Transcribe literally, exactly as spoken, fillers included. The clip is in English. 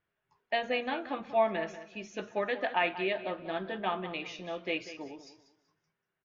As a nonconformist, he supported the idea of non-denominational day schools.